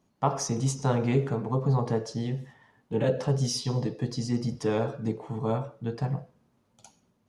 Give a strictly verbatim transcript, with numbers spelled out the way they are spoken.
Parks est distinguée comme représentative de la tradition des petits éditeurs découvreurs de talent.